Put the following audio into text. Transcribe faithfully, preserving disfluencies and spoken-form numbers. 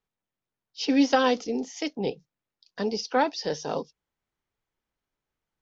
She resides in Sydney and describes herself